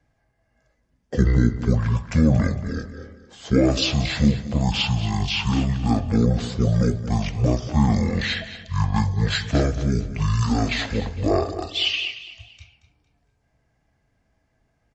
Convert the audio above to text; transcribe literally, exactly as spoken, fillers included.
Como politólogo, fue asesor presidencial de Adolfo López Mateos y de Gustavo Díaz Ordaz.